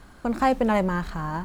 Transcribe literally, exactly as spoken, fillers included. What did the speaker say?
คนไข้เป็นอะไรมาคะ